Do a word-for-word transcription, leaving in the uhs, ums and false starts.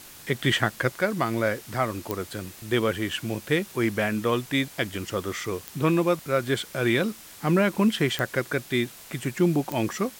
একটি সাক্ষাৎকার বাংলায় ধারণ করেছেন দেবাশিস মোথে, ওই ব্যান্ড দলটির একজন সদস্য। ধন্যবাদ রাজেশ আরিয়াল। আমরা এখন সেই সাক্ষাৎকারটির কিছু চুম্বক অংশ